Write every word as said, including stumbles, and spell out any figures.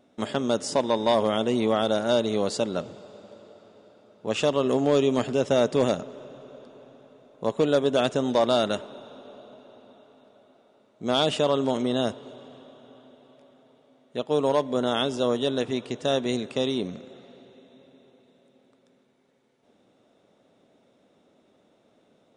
محمد صلى الله عليه وعلى آله وسلم، وشر الأمور محدثاتها، وكل بدعة ضلالة. معاشر المؤمنات، يقول ربنا عز وجل في كتابه الكريم: